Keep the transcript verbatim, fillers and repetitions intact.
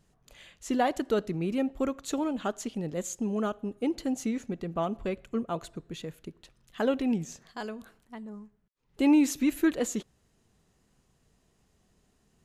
Sie leitet dort die Medienproduktion und hat sich in den letzten Monaten intensiv mit dem Bahnprojekt Ulm-Augsburg beschäftigt. Hallo Denise. Hallo. Hallo. Denise, wie fühlt es sich